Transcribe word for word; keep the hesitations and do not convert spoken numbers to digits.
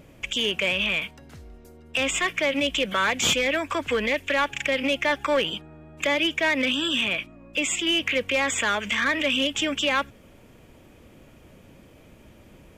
किए गए हैं। ऐसा करने के बाद शेयरों को पुनर्प्राप्त करने का कोई तरीका नहीं है, इसलिए कृपया सावधान रहें क्योंकि आप